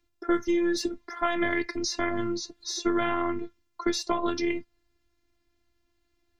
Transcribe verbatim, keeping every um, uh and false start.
Purview's primary concerns surround Christology.